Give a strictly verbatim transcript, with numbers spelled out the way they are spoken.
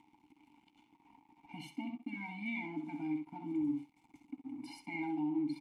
I stayed there a year, but I couldn't stay alone,